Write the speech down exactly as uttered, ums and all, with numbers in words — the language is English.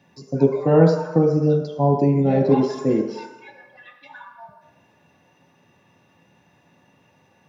The first President of the United States.